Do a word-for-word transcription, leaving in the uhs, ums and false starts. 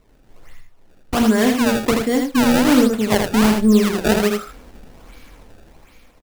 One niestety nie mogą funkcjonować na dni zbiorowych.